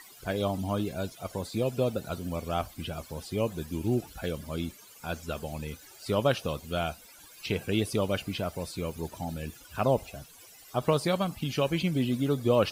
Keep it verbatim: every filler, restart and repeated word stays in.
پیام‌هایی از افراسیاب داد، بعد از اون ور رفت پیش افراسیاب به دروغ پیام‌هایی از زبان سیاوش داد و چهره سیاوش پیش افراسیاب رو کامل خراب کرد. افراسیاب هم پیشاپیش این ویژگی رو داشت